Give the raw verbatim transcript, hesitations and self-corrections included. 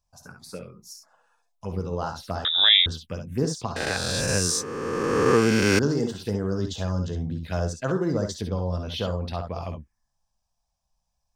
episodes over the last five years, but this podcast is really interesting and really challenging because everybody likes to go on a show and talk about how